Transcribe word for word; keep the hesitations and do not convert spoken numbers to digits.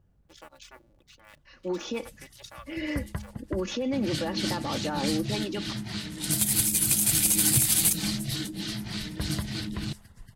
说的是五天，五天，五天，那你就不要去大堡礁了，五天你就。